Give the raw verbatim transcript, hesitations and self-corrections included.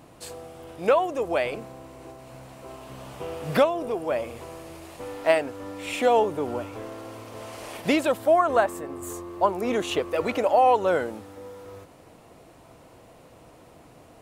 know the way, go the way, and show the way. These are four lessons on leadership that we can all learn